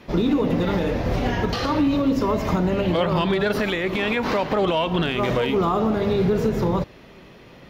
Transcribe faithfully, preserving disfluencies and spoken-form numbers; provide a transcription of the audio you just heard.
Lead हो चुके ना मेरे, तो तब ये वाली सॉस खाने में। और हम इधर से लेके आएंगे, प्रॉपर व्लॉग बनाएंगे भाई, व्लॉग बनाएंगे इधर से सॉस